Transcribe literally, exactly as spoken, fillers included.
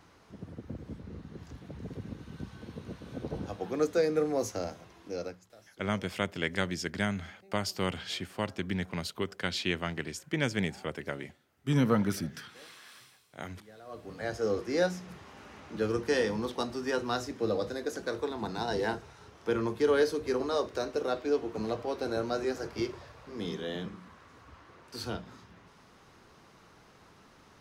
¿A poco no está bien hermosa? De verdad que está. Îl am pe fratele Gabi Zăgrean, pastor și foarte bine cunoscut ca și evanghelist. Bine ați venit, frate Gabi. Bine v-am găsit. Am... Ya la vacuné hace dos días. Yo creo que unos cuantos días más y pues la voy a tener que sacar con la manada ya. Pero no quiero eso, quiero un adoptante rápido porque no la puedo tener más días aquí. Miren. O sea...